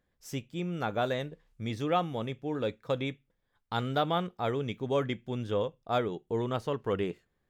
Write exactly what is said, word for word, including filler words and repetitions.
ছিকিম, নাগালেণ্ড, মিজোৰাম, মণিপুৰ, লক্ষদ্বীপ, আন্দামান আৰু নিকোবৰ দ্বীপপুঞ্জ আৰু অৰুণাচল প্ৰদেশ